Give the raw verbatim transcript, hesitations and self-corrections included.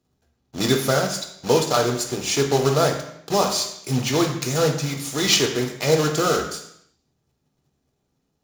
Need it fast? Most items can ship overnight. Plus, enjoy guaranteed free shipping and returns.